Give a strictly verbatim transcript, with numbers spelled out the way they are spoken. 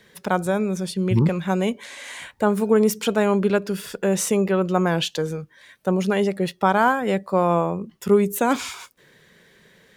w Pradze, nazywa się Milk hmm. and Honey. Tam w ogóle nie sprzedają biletów single dla mężczyzn. Tam można iść jakoś para, jako trójca.